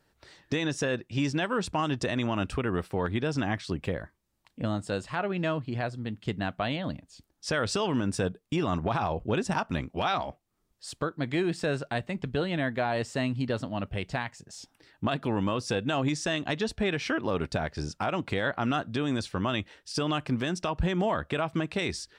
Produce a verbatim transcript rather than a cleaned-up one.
Dana said, he's never responded to anyone on Twitter before. He doesn't actually care. Elon says, how do we know he hasn't been kidnapped by aliens? Sarah Silverman said, Elon, wow, what is happening? Wow. Spurt Magoo says, I think the billionaire guy is saying he doesn't want to pay taxes. Michael Rameau said, no, he's saying, I just paid a shirtload of taxes. I don't care. I'm not doing this for money. Still not convinced. I'll pay more. Get off my case.